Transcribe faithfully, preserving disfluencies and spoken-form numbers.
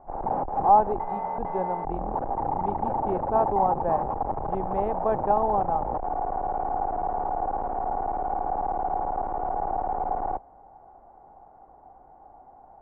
हर इक जन्मदिन मिगी चेता दोआंदा ऐ जे में बड्डा होआ ना।